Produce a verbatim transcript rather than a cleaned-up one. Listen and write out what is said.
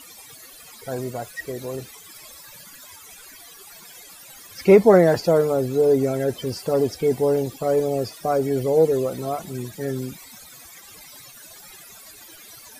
Gotta be back to skateboarding. Skateboarding I started when I was really young. I just started skateboarding probably when I was five years old or whatnot, and, and